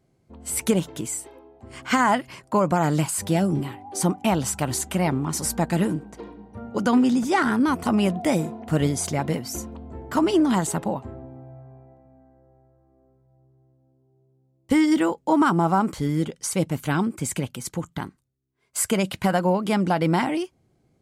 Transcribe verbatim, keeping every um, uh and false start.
Skräckis. Här går bara läskiga ungar som älskar att skrämmas och spöka runt. Och de vill gärna ta med dig på rysliga bus. Kom in och hälsa på. Pyro och mamma vampyr sveper fram till skräckisporten. Skräckpedagogen Bloody Mary